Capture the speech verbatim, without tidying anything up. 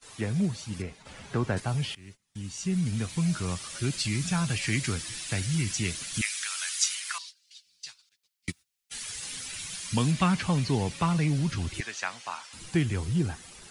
人物系列都在当时以鲜明的风格和绝佳的水准，在业界赢得了极高的评价。萌发创作芭蕾舞主题的想法，对柳毅来